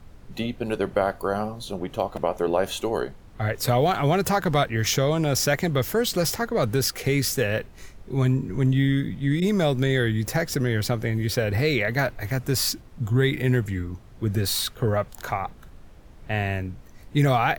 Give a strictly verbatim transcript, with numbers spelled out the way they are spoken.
deep into their backgrounds and we talk about their life story. All right, so I want I want to talk about your show in a second, but first let's talk about this case that when when you, you emailed me or you texted me or something and you said, hey, I got I got this great interview with this corrupt cop. And, you know, I